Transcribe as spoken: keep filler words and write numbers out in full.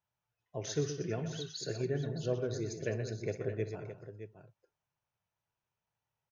Els seus triomfs seguiren a les obres i estrenes en què prengué part.